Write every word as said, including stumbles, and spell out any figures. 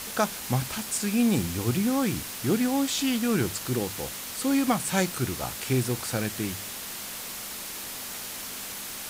かまた次により良いより美味しい料理を作ろうと、そういうまあサイクルが継続されていって、